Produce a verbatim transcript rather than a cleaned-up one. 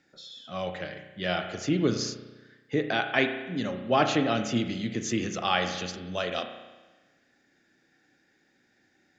Okay, yeah, because he was, he, I, you know, watching on T V, you could see his eyes just light up.